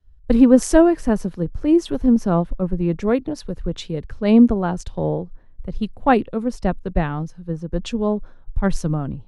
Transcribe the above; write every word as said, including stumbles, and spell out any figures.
But he was so excessively pleased with himself over the adroitness with which he had claimed the last hole that he quite overstepped the bounds of his habitual parsimony.